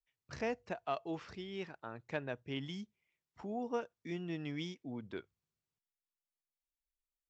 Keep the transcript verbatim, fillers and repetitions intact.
Prête à offrir un canapé-lit pour une nuit ou deux.